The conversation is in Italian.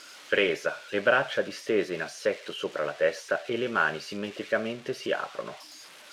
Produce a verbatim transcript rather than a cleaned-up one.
Presa, le braccia distese in assetto sopra la testa e le mani simmetricamente si aprono.